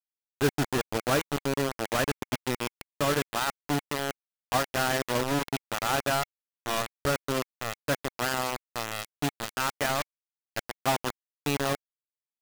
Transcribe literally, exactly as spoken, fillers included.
This is it. We're right in the middle. We're right at the beginning. Started last weekend. Our guy, Raul Vizcarraga, uh, impressive uh, second round uh, knockout at the Conference Casino.